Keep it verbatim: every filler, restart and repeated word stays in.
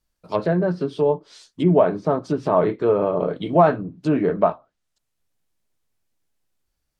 好像那时说一晚上至少一个一万日元吧。